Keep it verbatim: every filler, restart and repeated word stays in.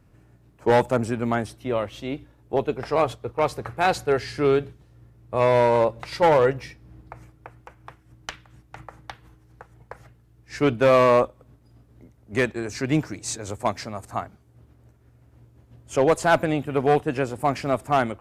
twelve times e to the minus T R C. Voltage across, across the capacitor should uh, charge, should, uh, get, uh, should increase as a function of time. So what's happening to the voltage as a function of time